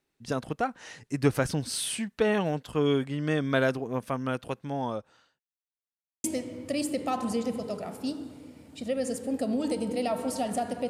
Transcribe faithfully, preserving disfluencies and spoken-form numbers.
bien trop tard et de façon super entre guillemets maladro- enfin maladroitement. Euh... Este trei sute patruzeci de fotografii și trebuie să spun că multe dintre ele au fost realizate pe